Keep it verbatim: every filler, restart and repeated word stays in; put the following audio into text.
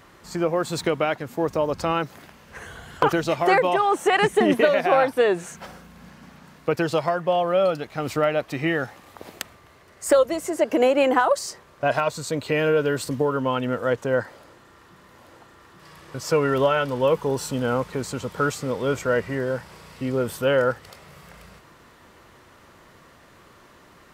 See the horses go back and forth all the time? But there's a hard They're ball. dual citizens, yeah. those horses. But there's a hardball road that comes right up to here. So this is a Canadian house? That house is in Canada. There's the border monument right there. And so we rely on the locals, you know, because there's a person that lives right here. He lives there.